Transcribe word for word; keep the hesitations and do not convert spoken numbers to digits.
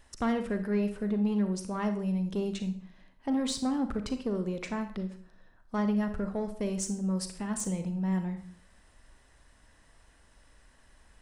In spite of her grief, her demeanor was lively and engaging, and her smile particularly attractive, lighting up her whole face in the most fascinating manner.